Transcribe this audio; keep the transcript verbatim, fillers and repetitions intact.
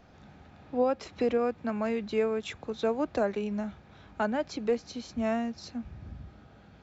вот вперед на мою девочку зовут алина она тебя стесняется